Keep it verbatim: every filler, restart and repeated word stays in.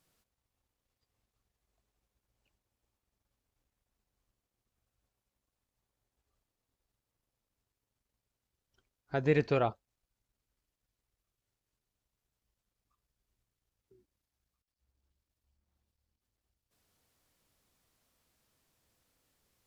Addirittura.